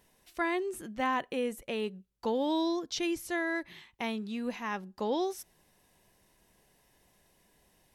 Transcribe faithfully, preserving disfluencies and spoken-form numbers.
friends that is a goal chaser and you have goals,